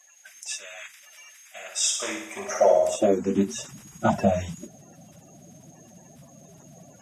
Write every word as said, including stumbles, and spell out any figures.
It's uh, uh, speed control so that it's at a